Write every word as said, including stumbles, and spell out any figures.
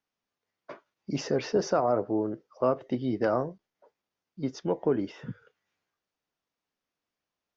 Isers-as aɣerbun ɣef tgida, yettmuqqul-it.